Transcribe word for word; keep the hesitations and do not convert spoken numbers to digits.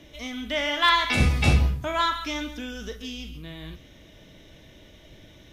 In daylight, rocking through the evening.